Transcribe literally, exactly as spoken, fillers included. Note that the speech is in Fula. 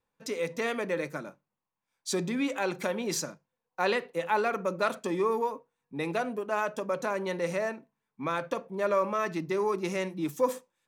e temedere kala. So diwi alkamisa alet e alarba garto yowo nde ganduɗa toɓata nyande hen ma top nyalawmaji dewoji hen ɗi fof